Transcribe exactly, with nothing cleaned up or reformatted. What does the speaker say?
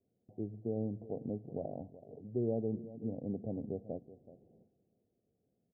is very important as well. There are other, you know, independent risk factors.